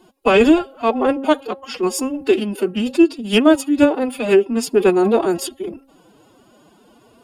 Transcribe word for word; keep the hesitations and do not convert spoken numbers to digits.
Beide haben einen Pakt abgeschlossen, der ihnen verbietet, jemals wieder ein Verhältnis miteinander einzugehen.